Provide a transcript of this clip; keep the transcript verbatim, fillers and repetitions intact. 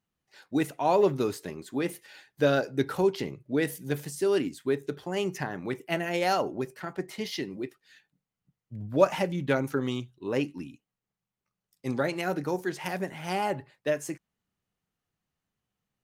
With all of those things, with the, the coaching, with the facilities, with the playing time, with N I L, with competition, with what have you done for me lately? And right now, the Gophers haven't had that success.